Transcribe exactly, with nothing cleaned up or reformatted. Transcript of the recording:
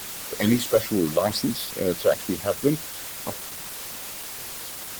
any special license uh, to actually have them.